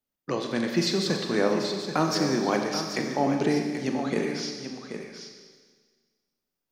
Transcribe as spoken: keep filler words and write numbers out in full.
Los beneficios estudiados han sido iguales en hombres y en mujeres.